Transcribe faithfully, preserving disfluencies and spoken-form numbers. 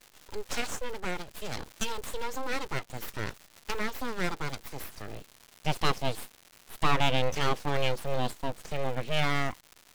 I'm passionate about it too, and she knows a lot about this stuff, and I know a lot about its history. Just after it started in California and some of those folks came over here,